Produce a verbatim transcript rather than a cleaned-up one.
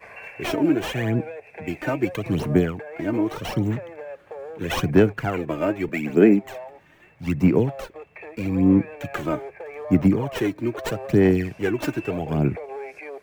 ושאול מנשה, בעיקר בעיתות משבר, היה מאוד חשוב לשדר כאן ברדיו בעברית ידיעות עם תקווה. ידיעות שיתנו קצת, יעלו קצת את המורל.